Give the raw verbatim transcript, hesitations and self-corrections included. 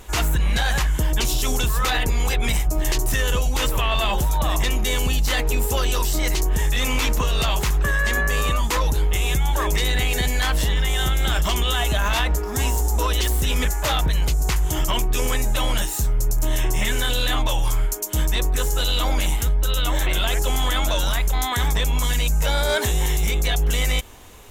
What's the nut? Them shooters riding with me till the wheels fall off. And then we jack you for your shit, then we pull off. And being broke, that ain't an option. I'm like a hot grease, boy, you see me poppin'. I'm doing donuts in the Lambo. That pistol on me, like I'm Rambo. That money gun, it got plenty.